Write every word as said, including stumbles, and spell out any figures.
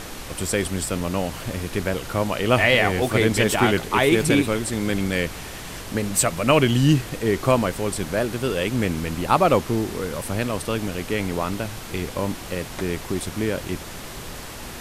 og til statsministeren, hvornår øh, det valg kommer, eller ja, ja, okay, øh, for den sags skyld et, et flertal i Folketinget, men, øh, men så hvornår det lige øh, kommer i forhold til et valg, det ved jeg ikke, men, men vi arbejder jo på øh, og forhandler jo stadig med regeringen i Rwanda øh, om at øh, kunne etablere et